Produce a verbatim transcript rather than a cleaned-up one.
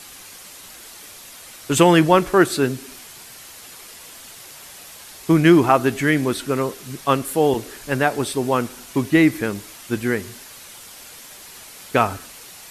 There's only one person who knew how the dream was going to unfold, and that was the one who gave him the dream, God.